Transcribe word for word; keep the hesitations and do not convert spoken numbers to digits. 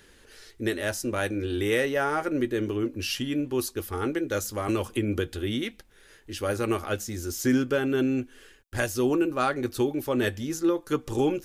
in den ersten beiden Lehrjahren mit dem berühmten Schienenbus gefahren bin. Das war noch in Betrieb. Ich weiß auch noch, als diese silbernen Personenwagen gezogen von der Diesellok gebrummt